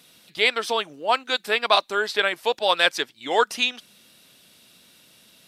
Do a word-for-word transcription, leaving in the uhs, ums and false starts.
game, there's only one good thing about Thursday Night Football, and that's if your team